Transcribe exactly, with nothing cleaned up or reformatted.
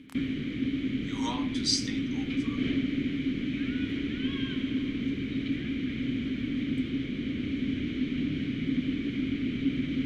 You ought to stay over.